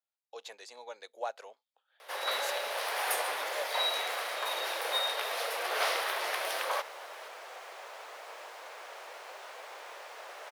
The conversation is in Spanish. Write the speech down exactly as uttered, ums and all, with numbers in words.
ochenta y cinco cuarenta y cuatro.